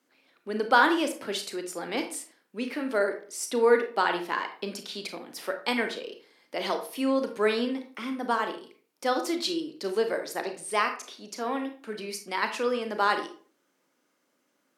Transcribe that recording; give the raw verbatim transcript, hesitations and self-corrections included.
When the body is pushed to its limits, we convert stored body fat into ketones for energy that help fuel the brain and the body. Delta G delivers that exact ketone produced naturally in the body.